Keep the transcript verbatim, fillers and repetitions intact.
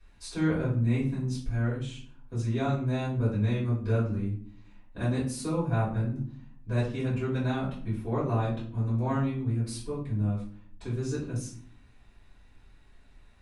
of Nathan's parish was a young man by the name of Dudley, and it so happened that he had driven out before light on the morning we have spoken of to visit a